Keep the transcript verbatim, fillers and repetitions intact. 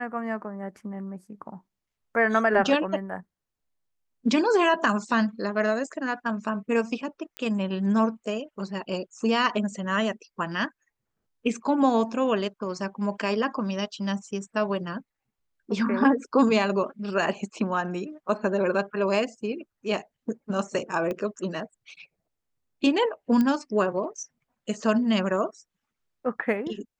he comido comida china en México, pero no me la Yo, no- recomiendan. yo no era tan fan, la verdad es que no era tan fan, pero fíjate que en el norte, o sea, eh, fui a Ensenada y a Tijuana, es como otro boleto, o sea, como que ahí la comida china sí está buena. Y yo una Ok. vez comí algo rarísimo, Andy, o sea, de verdad te lo voy a decir, ya, no sé, a ver qué opinas. Tienen unos huevos que son negros Ok. y